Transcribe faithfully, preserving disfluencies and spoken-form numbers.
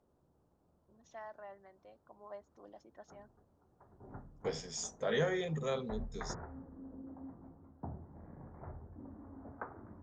O sea, realmente, ¿cómo ves tú la situación? Pues estaría bien realmente.